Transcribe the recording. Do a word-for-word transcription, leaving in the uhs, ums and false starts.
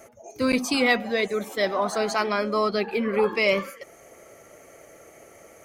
Dwyt ti heb ddweud wrthyf os oes angen ddod ag unrhyw beth?